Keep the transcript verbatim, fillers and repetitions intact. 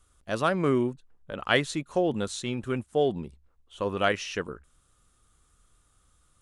As I moved, an icy coldness seemed to enfold me, so that I shivered.